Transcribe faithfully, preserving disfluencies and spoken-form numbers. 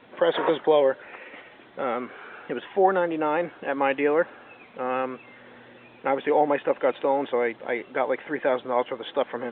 press with this blower. Um, it was four ninety-nine at my dealer. Um, obviously all my stuff got stolen, so I, I got like three thousand dollars worth of stuff from him.